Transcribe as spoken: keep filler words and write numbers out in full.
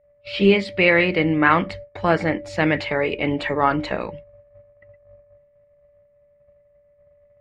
She is buried in Mount Pleasant Cemetery in Toronto.